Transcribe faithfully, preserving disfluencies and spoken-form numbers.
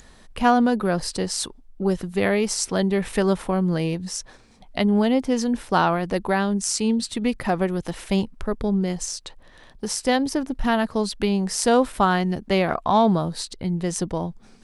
Calamagrostis, with very slender filiform leaves, and when it is in flower the ground seems to be covered with a faint purple mist, the stems of the panicles being so fine that they are almost invisible.